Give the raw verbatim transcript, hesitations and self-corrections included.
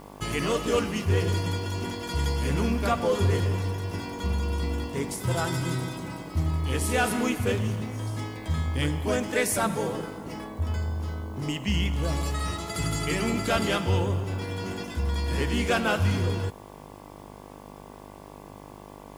Que no te olvidé, que nunca podré. Te extraño, que seas muy feliz, que encuentres amor, mi vida, que nunca mi amor te digan adiós.